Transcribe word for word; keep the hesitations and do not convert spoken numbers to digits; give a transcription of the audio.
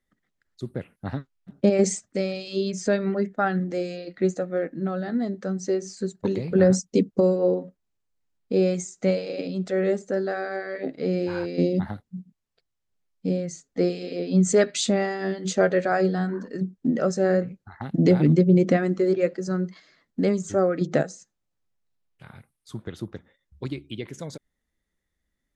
Súper. Ajá. Este, y soy muy fan de Christopher Nolan, entonces sus Ok. Ajá. películas tipo este, Interstellar, Ah, eh, ajá. este, Inception, Shutter Island, eh, o sea, Ok. Ajá. de- Claro. definitivamente diría que son de mis Sí, favoritas. claro. Súper, súper. Oye, y ya que estamos